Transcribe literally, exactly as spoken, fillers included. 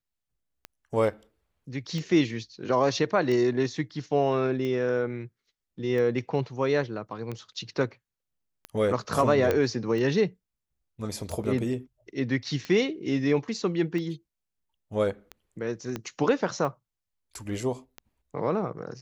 Ouais. De kiffer juste. Genre, je sais pas, les, les- ceux qui font euh, les, euh, les, euh, les comptes voyage, là, par exemple, sur TikTok. Ouais. Leur Trop travail à bien. eux, c'est de voyager Non, mais ils sont trop bien et, payés. et de kiffer. Et en plus, ils sont bien payés. Ouais. Ben, tu tu pourrais faire ça. Tous les jours. Voilà. Ben,